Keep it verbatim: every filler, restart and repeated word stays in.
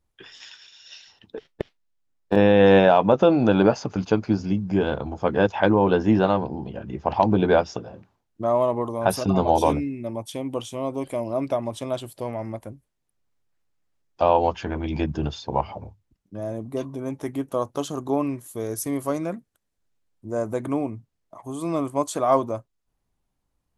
آه، عامة اللي بيحصل في الشامبيونز ليج مفاجآت حلوة ولذيذة. أنا يعني فرحان باللي بيحصل يعني. لا وانا برضه انا حاسس إن بصراحه الموضوع ده ماتشين ماتشين برشلونه دول كانوا من امتع الماتشين اللي انا شفتهم عامه. اه ماتش جميل جدا الصراحة. يعني بجد ان انت تجيب تلتاشر جون في سيمي فاينل، ده ده جنون. خصوصا إن في ماتش العوده